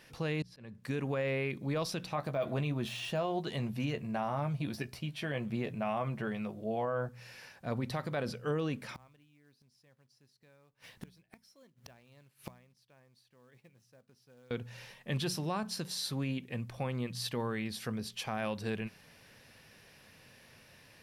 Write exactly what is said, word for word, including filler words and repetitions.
place in a good way. We also talk about when he was shelled in Vietnam. He was a teacher in Vietnam during the war. Uh, we talk about his early comedy years in San Francisco. There's an excellent Dianne Feinstein story in this episode, and just lots of sweet and poignant stories from his childhood. And